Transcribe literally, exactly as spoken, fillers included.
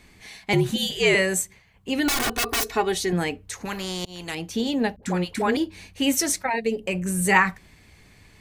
And he is, even though the book was published in like twenty nineteen, twenty twenty, he's describing exactly